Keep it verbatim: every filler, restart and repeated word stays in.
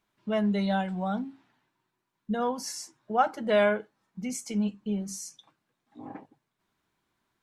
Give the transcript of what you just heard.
when they are one, knows what their destiny is.